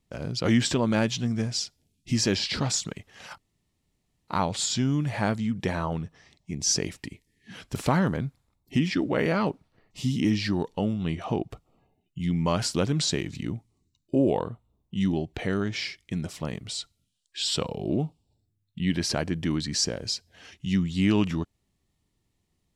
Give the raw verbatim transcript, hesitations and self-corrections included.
Are you still imagining this? He says, trust me, I'll soon have you down in safety. The fireman, he's your way out. He is your only hope. You must let him save you, or you will perish in the flames. So, you decide to do as he says. You yield your